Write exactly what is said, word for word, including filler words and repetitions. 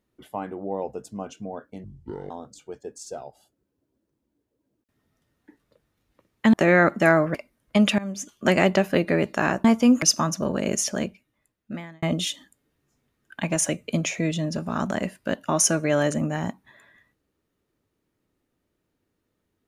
find a world that's much more in balance with itself. And they're they're in terms, like, I definitely agree with that. I think responsible ways to like manage, I guess, like intrusions of wildlife, but also realizing that